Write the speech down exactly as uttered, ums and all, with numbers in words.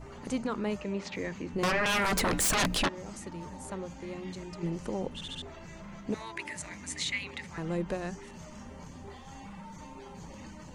I did not make a mystery of his name to excite curiosity, as some of the young gentlemen thought, nor because I was ashamed of my low birth.